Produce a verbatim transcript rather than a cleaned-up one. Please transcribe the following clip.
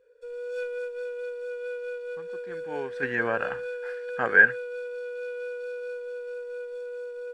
¿Cuánto tiempo se llevará? A ver.